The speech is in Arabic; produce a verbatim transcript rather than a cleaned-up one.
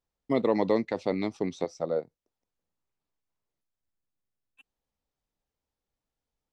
محمد رمضان كفنان في مسلسلات.